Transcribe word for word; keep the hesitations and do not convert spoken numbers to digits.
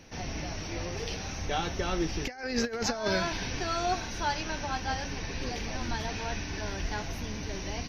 क्या क्या विशेष क्या विशेष देना चाहोगे? तो सॉरी मैं बहुत ज़्यादा थकी लग रही हूँ, हमारा बहुत टफ सीन चल रहा है।